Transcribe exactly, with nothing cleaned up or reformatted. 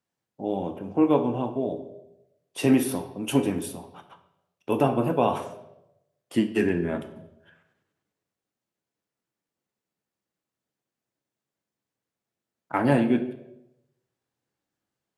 어 좀 홀가분하고 재밌어. 엄청 재밌어. 너도 한번 해봐. 기회 되면. 아니야, 이게